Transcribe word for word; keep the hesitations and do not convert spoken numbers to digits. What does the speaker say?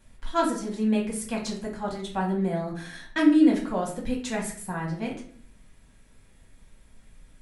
Positively make a sketch of the cottage by the mill. I mean, of course, the picturesque side of it.